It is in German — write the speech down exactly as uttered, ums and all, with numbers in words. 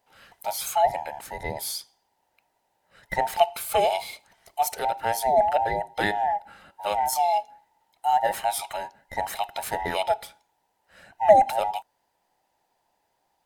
das Folgenden voraus. Konfliktfähig ist eine Person genau dann, wenn sie überflüssige Konflikte vermeidet. Notwendig